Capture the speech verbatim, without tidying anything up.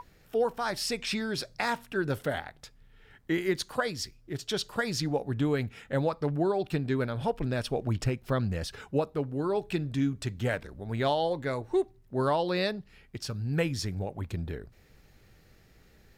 four, five, six years after the fact. It's crazy. It's just crazy what we're doing and what the world can do. And I'm hoping that's what we take from this, what the world can do together. When we all go, whoop, we're all in, it's amazing what we can do.